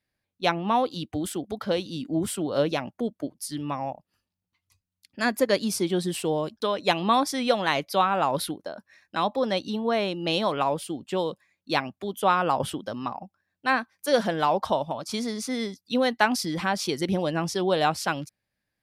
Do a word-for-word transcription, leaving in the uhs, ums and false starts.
养猫以捕鼠，不可以以无鼠而养不捕之猫。那这个意思就是说说养猫是用来抓老鼠的，然后不能因为没有老鼠就养不抓老鼠的猫。那这个很老口吼，其实是因为当时他写这篇文章是为了要上